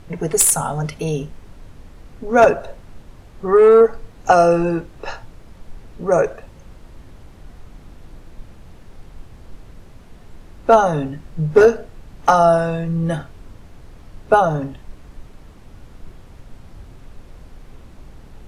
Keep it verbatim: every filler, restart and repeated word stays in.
with a silent E. Rope, R-O-P, rope. Bone, B-O-N, bone.